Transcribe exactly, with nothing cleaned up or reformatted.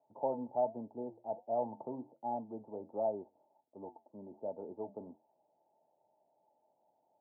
The cordons have been placed at Elm Close and Ridgeway Drive. The local community centre is open